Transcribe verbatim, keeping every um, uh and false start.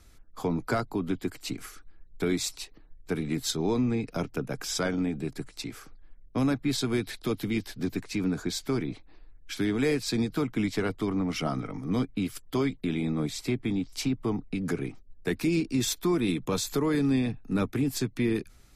хонкаку-детектив, то есть традиционный ортодоксальный детектив. Он описывает тот вид детективных историй, что является не только литературным жанром, но и в той или иной степени типом игры. Такие истории построены на принципе